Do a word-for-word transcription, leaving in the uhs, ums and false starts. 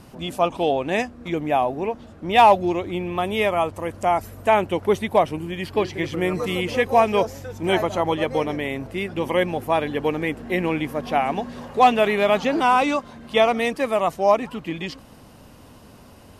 di Falcone, io mi auguro, mi auguro in maniera altrettanta, tanto questi qua sono tutti discorsi che smentisce. Quando noi facciamo gli abbonamenti, dovremmo fare gli abbonamenti e non li facciamo, quando arriverà gennaio chiaramente verrà fuori tutto il discorso.